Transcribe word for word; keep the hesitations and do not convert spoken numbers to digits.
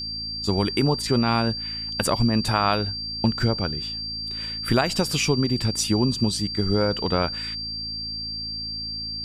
Sowohl emotional als auch mental und körperlich. Vielleicht hast du schon Meditationsmusik gehört oder